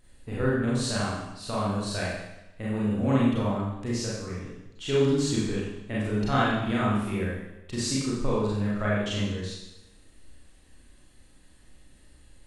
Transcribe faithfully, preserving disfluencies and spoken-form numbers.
They heard no sound, saw no sight, and when the morning dawned, they separated, chilled and stupid, and for the time beyond fear, to seek repose in their private chambers.